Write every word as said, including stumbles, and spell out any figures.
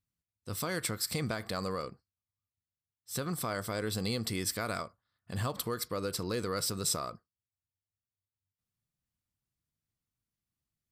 The fire trucks came back down the road. Seven firefighters and E M Ts got out and helped Work's brother to lay the rest of the sod.